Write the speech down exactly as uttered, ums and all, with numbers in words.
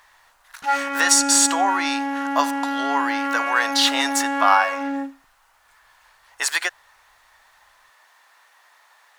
This story of glory that we're enchanted by is because